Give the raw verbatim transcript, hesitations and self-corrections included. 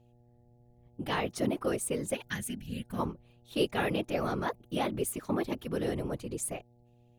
গাৰ্ডজনে কৈছিল যে আজি ভিৰ কম, সেইকাৰণে তেওঁ আমাক ইয়াত বেছি সময় থাকিবলৈ অনুমতি দিছে।